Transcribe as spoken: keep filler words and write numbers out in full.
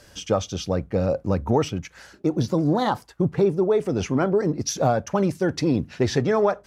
justice like uh, like Gorsuch. It was the left who paved the way for this. Remember, in it's uh, twenty thirteen, they said, you know what?